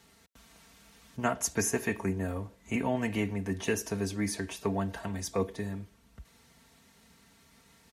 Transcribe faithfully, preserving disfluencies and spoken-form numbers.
Not specifically, no. He only gave me the gist of his research the one time I spoke to him.